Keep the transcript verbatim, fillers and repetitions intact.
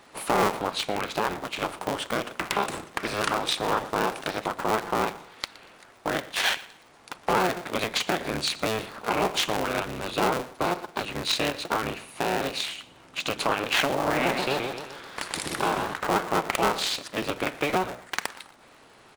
four of my smallest M, which is of course good, plus this is a very small aircraft, this is my Quirquire, which I was expecting to be a lot smaller than the Zoe, but as you can see it's only fairly just a tiny short rear. Uh, Quirquire Plus is a bit bigger,